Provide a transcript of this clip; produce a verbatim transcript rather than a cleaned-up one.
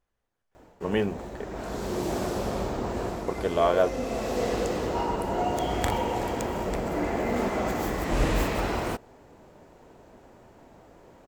Lo mismo, que porque lo hagas.